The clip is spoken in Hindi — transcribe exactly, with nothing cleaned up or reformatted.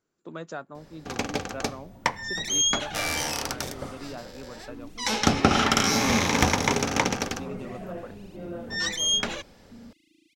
तो मैं चाहता हूँ कि जो भी मैं कर रहा हूँ सिर्फ एक तरफ उधर ही आगे बढ़ता जाऊँ, की जरूरत ना पड़े।